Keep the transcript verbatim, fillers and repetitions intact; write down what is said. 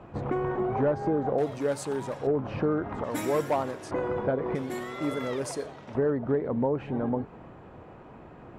Dresses, old dressers, old shirts, or war bonnets, that it can even elicit very great emotion among